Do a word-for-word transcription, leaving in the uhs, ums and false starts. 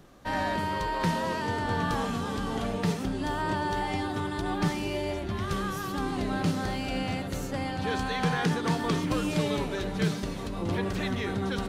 Just even as it almost hurts a little bit, just continue. Just